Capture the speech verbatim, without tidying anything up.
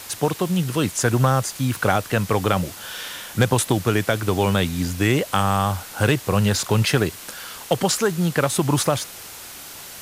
sportovních dvojic sedmnáctí v krátkém programu. Nepostoupili tak do volné jízdy a hry pro ně skončily. O poslední krasobruslař